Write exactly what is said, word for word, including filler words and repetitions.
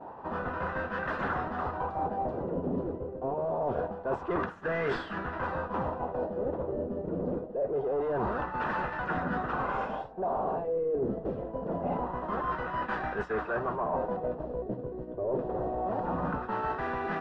Oh, das gibt's nicht. Leck mich, Alien. Nein. Das will ich gleich nochmal auf. So.